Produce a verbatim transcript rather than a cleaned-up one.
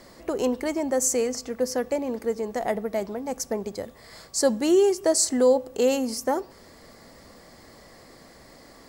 to increase in the sales due to certain increase in the advertisement expenditure. So, B is the slope, A is the